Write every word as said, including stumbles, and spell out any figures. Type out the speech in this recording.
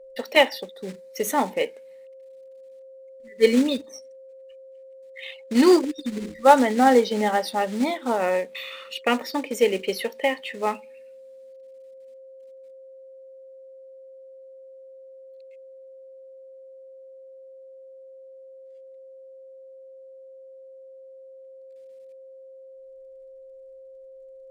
Sur terre surtout, c'est ça en fait. Des limites. Nous oui, mais tu vois maintenant les générations à venir, heu, j'ai pas l'impression qu'ils aient les pieds sur terre, tu vois?